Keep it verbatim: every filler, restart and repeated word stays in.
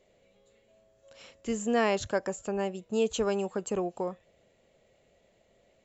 ты знаешь как остановить нечего нюхать руку